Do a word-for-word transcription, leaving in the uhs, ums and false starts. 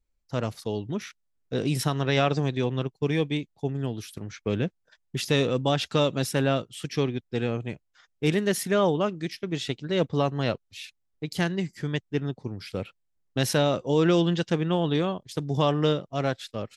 tarafta olmuş. E, insanlara yardım ediyor, onları koruyor, bir komün oluşturmuş böyle. İşte e, başka mesela suç örgütleri, hani elinde silahı olan güçlü bir şekilde yapılanma yapmış. Ve kendi hükümetlerini kurmuşlar. Mesela öyle olunca tabii ne oluyor? İşte buharlı araçlar,